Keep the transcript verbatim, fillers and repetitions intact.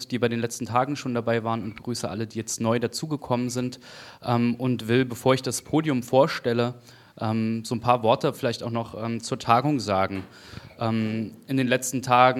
die bei den letzten Tagen schon dabei waren und begrüße alle, die jetzt neu dazugekommen sind ähm, und will, bevor ich das Podium vorstelle, ähm, so ein paar Worte vielleicht auch noch ähm, zur Tagung sagen. Ähm, in den letzten Tagen